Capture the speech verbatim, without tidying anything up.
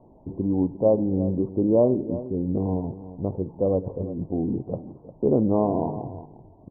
tributario e industrial y que no, no afectaba a la salud pública. Pero no,